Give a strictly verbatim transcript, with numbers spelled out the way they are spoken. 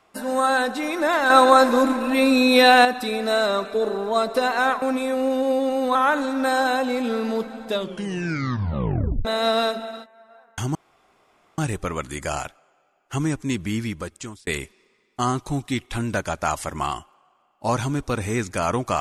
أزواجنا وذرياتنا قرة أعين وجعلنا للمتقين। हमारे परवरदिगार हमें अपनी बीवी बच्चों से आंखों की ठंडक अता फरमा और हमें परहेजगारों का